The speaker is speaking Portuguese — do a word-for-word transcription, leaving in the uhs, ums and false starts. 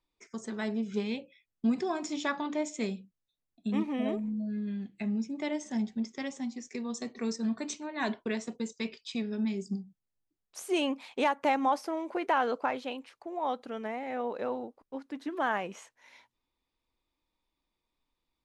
que você vai viver muito antes de acontecer. Uhum. Então, é muito interessante, muito interessante isso que você trouxe. Eu nunca tinha olhado por essa perspectiva mesmo. Sim, e até mostra um cuidado com a gente, com o outro, né? Eu, eu curto demais.